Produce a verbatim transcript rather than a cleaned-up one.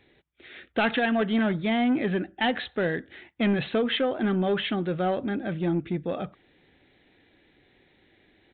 Doctor Aimordino Yang is an expert in the social and emotional development of young people.